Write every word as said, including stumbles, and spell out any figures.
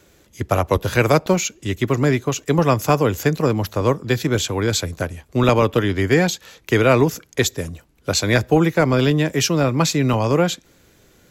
Y para proteger datos y equipos médicos hemos lanzado el Centro Demostrador de Ciberseguridad Sanitaria, un laboratorio de ideas que verá la luz este año. La sanidad pública madrileña es una de las más innovadoras